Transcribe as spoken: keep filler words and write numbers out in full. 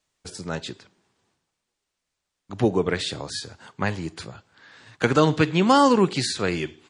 значит, к Богу обращался, молитва. Когда он поднимал руки свои,